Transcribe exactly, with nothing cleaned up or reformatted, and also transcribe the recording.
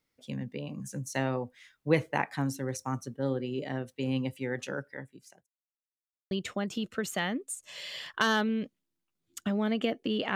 human beings. And so with that comes the responsibility of being, if you're a jerk or if you've said twenty percent. Um, I want to get the